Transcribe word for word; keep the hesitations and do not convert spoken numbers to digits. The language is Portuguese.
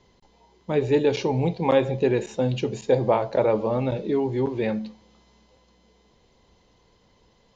Mas ele achou muito mais interessante observar a caravana e ouvir o vento.